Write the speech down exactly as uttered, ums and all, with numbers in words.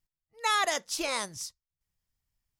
Not a chance!